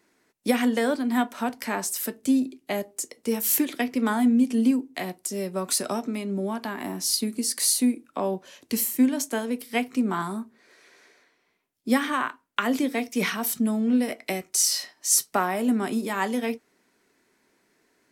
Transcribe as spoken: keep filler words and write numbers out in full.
Jeg har lavet den her podcast, fordi at det har fyldt rigtig meget i mit liv at øh, vokse op med en mor, der er psykisk syg, og det fylder stadigvæk rigtig meget. Jeg har aldrig rigtig haft nogen at spejle mig i. Jeg har aldrig rigtig